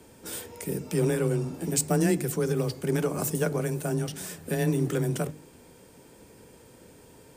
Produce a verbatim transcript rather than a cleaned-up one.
que pionero en, en España y que fue de los primeros, hace ya cuarenta años, en implementar